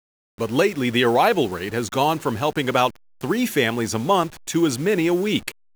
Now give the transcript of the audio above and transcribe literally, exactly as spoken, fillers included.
But lately, the arrival rate has gone from helping about three families a month to as many a week.